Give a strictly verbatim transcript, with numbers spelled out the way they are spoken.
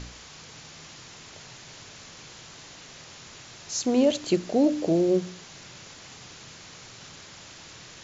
смерти ку ку